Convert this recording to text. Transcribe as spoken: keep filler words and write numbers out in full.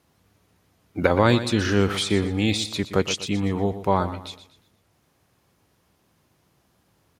Давайте же все вместе почтим его память.